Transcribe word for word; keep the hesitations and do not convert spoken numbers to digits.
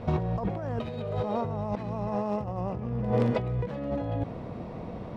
a brand new car.